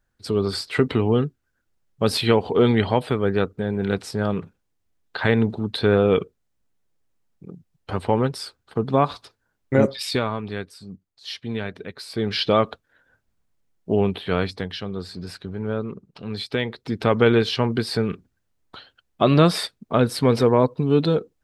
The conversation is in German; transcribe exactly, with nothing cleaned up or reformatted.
sogar das Triple holen. Was ich auch irgendwie hoffe, weil die hatten ja in den letzten Jahren keine gute Performance vollbracht. Und Ja. dieses Jahr haben die halt, spielen die halt extrem stark. Und ja, ich denke schon, dass sie das gewinnen werden. Und ich denke, die Tabelle ist schon ein bisschen anders, als man es erwarten würde.